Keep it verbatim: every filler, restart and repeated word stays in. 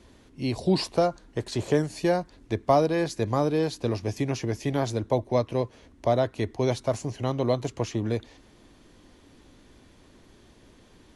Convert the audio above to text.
y justa exigencia de padres, de madres, de los vecinos y vecinas del Pau cuatro para que pueda estar funcionando lo antes posible.